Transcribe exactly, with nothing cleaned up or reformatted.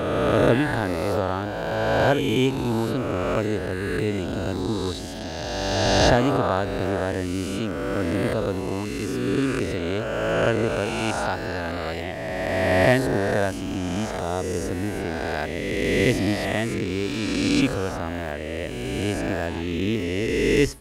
एक शादी के बाद रणवीर सिंह और दीपिका पादुकोण इस फिल्म के जरिए पर्दे पर एक साथ नजर आने वाले हैं। फैंस को तरह की आप बेसब्री से इंतजार है। इस बीच फैंस के लिए एक खबर सामने आ रही है। इसके बाद इस